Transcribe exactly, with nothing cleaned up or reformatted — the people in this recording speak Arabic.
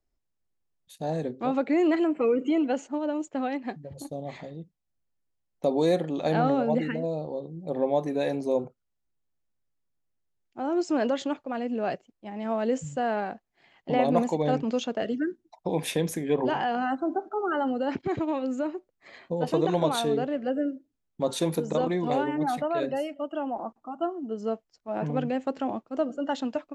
مش عارف هما بقى. فاكرين ان احنا مفوتين، بس هو ده مستوانا. ده مستوى حقيقي. طب وايه الايمن اه دي الرمادي ده؟ حقيقة. ولا الرمادي ده ايه نظام؟ اه بس ما نقدرش نحكم عليه دلوقتي، يعني هو لسه لعب، ما نحكم مسك ثلاث امتى؟ ماتشات تقريبا. هو مش هيمسك لا غيرهم. عشان تحكم على مدرب هو بالظبط. بس هو عشان فاضل له تحكم على ماتشين. مدرب لازم. ماتشين في الدوري بالظبط، هو وهيبقى يعني ماتش يعتبر الكاس. جاي فترة مؤقتة، بالظبط هو يعتبر مم. جاي فترة مؤقتة، بس انت عشان تحكم